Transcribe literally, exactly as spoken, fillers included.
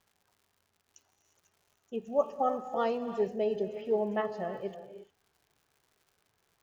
If what one finds is made of pure matter, it